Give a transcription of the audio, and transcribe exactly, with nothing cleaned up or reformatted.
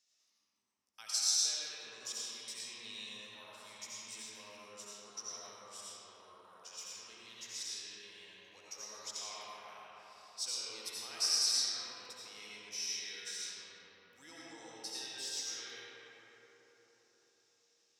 I suspect that most of you tuning in are huge music lovers or drummers or are just really interested in what drummers talk about. So it's my sincere hope to be able to share some real world tips, tricks,